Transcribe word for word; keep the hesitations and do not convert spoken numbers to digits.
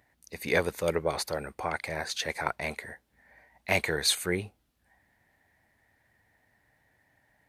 If you ever thought about starting a podcast, check out Anchor. Anchor is free.